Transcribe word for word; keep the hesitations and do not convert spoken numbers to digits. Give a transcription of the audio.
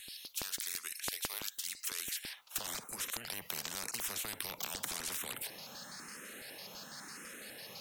til at skabe seksuelle deepfakes fra uskyldige billeder i forsøg på at afpresse folk.